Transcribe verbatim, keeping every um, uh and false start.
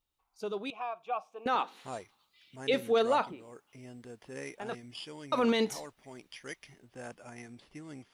so that we have just enough. Hi, my name if is we're lucky. And uh, today and I am showing you a PowerPoint trick that I am stealing